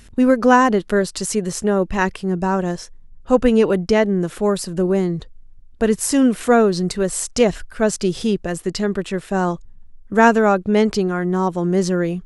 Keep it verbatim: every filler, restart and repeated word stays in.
We were glad at first to see the snow packing about us, hoping it would deaden the force of the wind, but it soon froze into a stiff, crusty heap as the temperature fell, rather augmenting our novel misery.